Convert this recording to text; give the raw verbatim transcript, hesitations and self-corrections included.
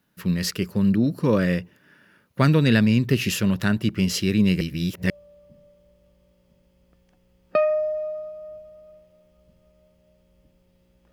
mindfulness che conduco è quando nella mente ci sono tanti pensieri negativi.